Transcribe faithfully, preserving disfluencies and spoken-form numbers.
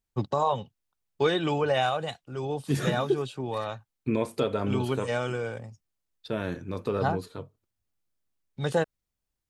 ถูกต้องเฮ้ยรู้แล้วเนี่ยรู้แล้วชัวชัวร์นอสตราดาๆรู้มุสครับแล้วเลยใช่นอสตราดาฮะมุสครับไม่ใช่